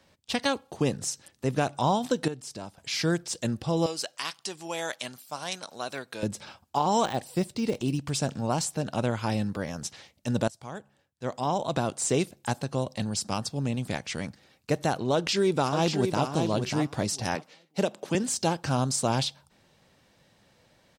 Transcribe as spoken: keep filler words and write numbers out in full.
Check out Quince. They've got all the good stuff, shirts and polos, activewear, and fine leather goods, all at fifty to eighty percent less than other high-end brands. And the best part? They're all about safe, ethical, and responsible manufacturing. Get that luxury vibe luxury without vibe, the luxury without price tag. Hit up quince.com slash